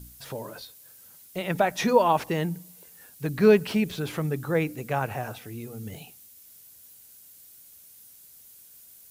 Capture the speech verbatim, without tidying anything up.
for us. In fact, too often, the good keeps us from the great that God has for you and me.